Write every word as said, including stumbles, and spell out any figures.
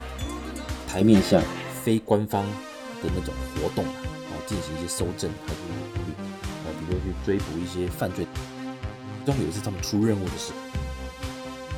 台面下非官方的那种活动啊，进行一些搜证，还是去呃，比如说去追捕一些犯罪。其中有一次他们出任务的时候，